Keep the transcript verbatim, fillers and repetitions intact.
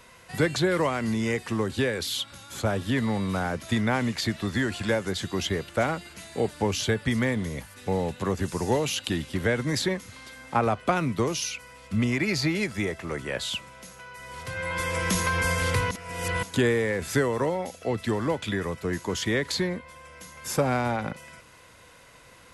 Δεν ξέρω αν οι εκλογές θα γίνουν την άνοιξη του δύο χιλιάδες είκοσι επτά, όπως επιμένει ο Πρωθυπουργός και η κυβέρνηση, αλλά πάντως μυρίζει ήδη εκλογές. Και θεωρώ ότι ολόκληρο το είκοσι έξι θα